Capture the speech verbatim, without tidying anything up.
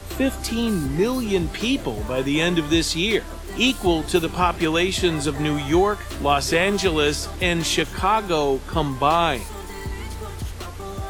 fifteen million people by the end of this year, equal to the populations of New York, Los Angeles, and Chicago combined.